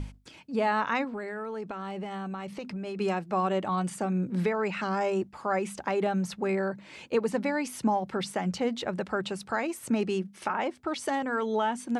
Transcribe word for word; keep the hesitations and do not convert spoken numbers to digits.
Yeah, I rarely buy them. I think maybe I've bought it on some very high-priced items where it was a very small percentage of the purchase price, maybe five percent or less in the